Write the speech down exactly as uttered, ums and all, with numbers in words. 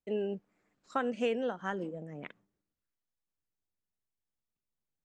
เป็นคอนเทนต์เหรอคะหรือยังไงอะ